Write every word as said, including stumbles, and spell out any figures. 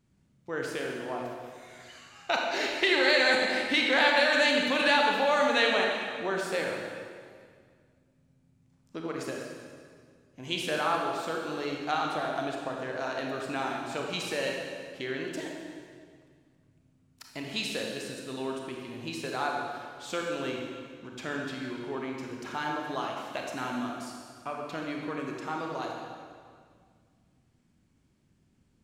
Where's Sarah, your wife? he ran her, he grabbed everything, put it out before him, and they went, where's Sarah? Look what he says. And he said, I will certainly, uh, I'm sorry, I missed a part there, uh, in verse nine. So he said, here in the tent. And he said, this is the Lord speaking, and he said, I will certainly return to you according to the time of life. That's nine months. I will return to you according to the time of life.